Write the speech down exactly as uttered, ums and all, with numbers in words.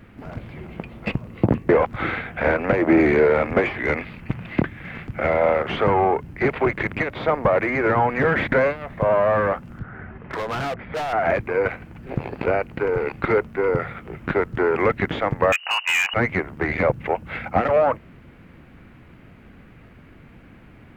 and maybe uh, Michigan. Uh, so if we could get somebody either on your staff or from outside uh, that uh, could uh, could uh, look at somebody, I think it would be helpful. I don't want